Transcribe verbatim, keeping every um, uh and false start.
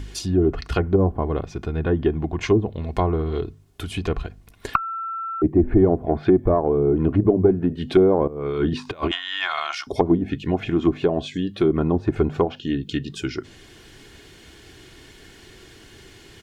Si euh, le Trick Track d'or, enfin voilà, cette année-là, il gagne beaucoup de choses. On en parle euh, tout de suite après. A été fait en français par euh, une ribambelle d'éditeurs, euh, Istari, euh, je crois, oui, effectivement, Philosophia ensuite. Euh, maintenant, c'est Funforge qui, qui édite ce jeu.